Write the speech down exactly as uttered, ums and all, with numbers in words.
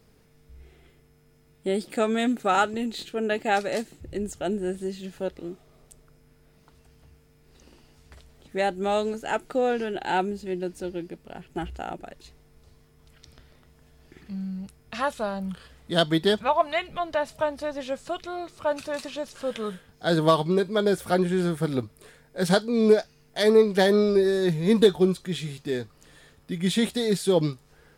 Ja, ich komme im Fahrdienst von der K B F ins französische Viertel. Ich werde morgens abgeholt und abends wieder zurückgebracht nach der Arbeit. Hassan. Ja, bitte? Warum nennt man das französische Viertel französisches Viertel? Also warum nennt man das französische Viertel? Es hat einen, einen kleinen äh, Hintergrundgeschichte. Die Geschichte ist so,